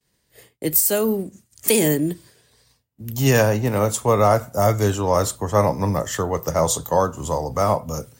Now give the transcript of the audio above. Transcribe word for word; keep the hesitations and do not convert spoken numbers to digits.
It's so thin. Yeah, you know, it's what I, I visualized. Of course, I don't, I'm not sure what the House of Cards was all about, but